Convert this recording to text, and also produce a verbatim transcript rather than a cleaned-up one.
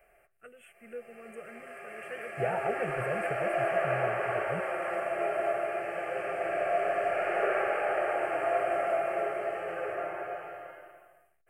alle Spiele, wo man so angeht, dann wahrscheinlich auch... Ja, alle, besonders für Außen.